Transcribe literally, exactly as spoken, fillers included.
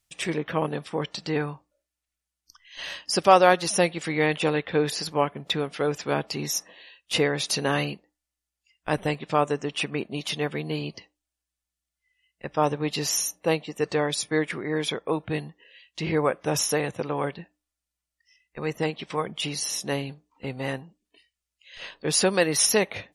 truly calling him forth to do. So Father, I just thank you for your angelic host is walking to and fro throughout these chairs tonight. I thank you, Father, that you're meeting each and every need. And Father, we just thank you that our spiritual ears are open to hear what thus saith the Lord. And we thank you for it in Jesus' name. Amen. There's so many sick